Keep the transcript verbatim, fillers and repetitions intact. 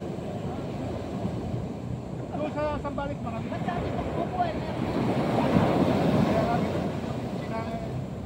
Doon sa Sambales marami. Ba't dati pagpupuan?